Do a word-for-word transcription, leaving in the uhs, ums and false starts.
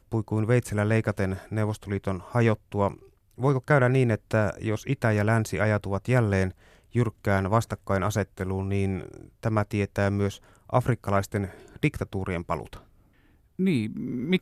kuin veitsellä leikaten Neuvostoliiton hajottua. Voiko käydä niin, että jos itä ja länsi ajatuvat jälleen jyrkkään vastakkainasetteluun, niin tämä tietää myös afrikkalaisten diktatuurien paluuta? Niin,